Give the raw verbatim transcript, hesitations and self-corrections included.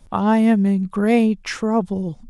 I am in great trouble.